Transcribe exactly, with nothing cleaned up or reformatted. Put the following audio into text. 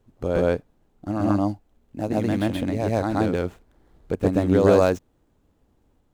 But, I don't know. Now that you mention it, yeah, kind of. But then you realize